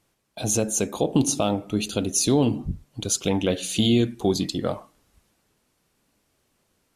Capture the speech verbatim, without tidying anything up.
Ersetze Gruppenzwang durch Tradition, und es klingt gleich viel positiver.